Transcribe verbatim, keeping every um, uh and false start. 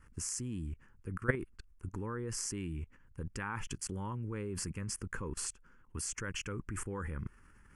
the sea, the great, the glorious sea, that dashed its long waves against the coast, was stretched out before him.